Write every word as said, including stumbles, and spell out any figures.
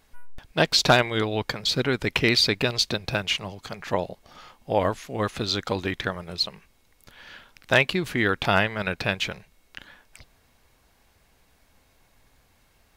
Next time we will consider the case against intentional control, or for physical determinism. Thank you for your time and attention.